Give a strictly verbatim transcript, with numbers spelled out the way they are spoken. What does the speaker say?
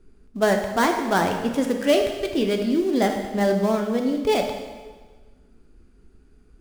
But by the by, it is a great pity that you left Melbourne when you did.